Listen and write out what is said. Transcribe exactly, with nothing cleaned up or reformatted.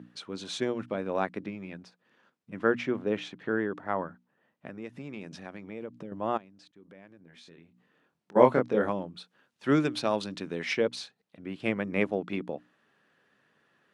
was assumed by the Lacedaemonians in virtue of their superior power, and the Athenians, having made up their minds to abandon their city, broke up their homes, threw themselves into their ships, and became a naval people.